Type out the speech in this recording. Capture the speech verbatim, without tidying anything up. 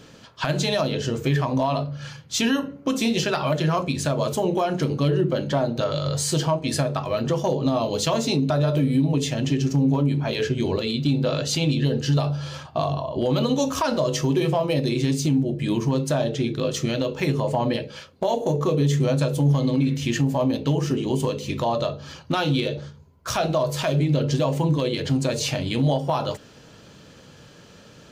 含金量也是非常高的。其实不仅仅是打完这场比赛吧，纵观整个日本站的四场比赛打完之后，那我相信大家对于目前这支中国女排也是有了一定的心理认知的。呃，我们能够看到球队方面的一些进步，比如说在这个球员的配合方面，包括个别球员在综合能力提升方面都是有所提高的。那也看到蔡斌的执教风格也正在潜移默化的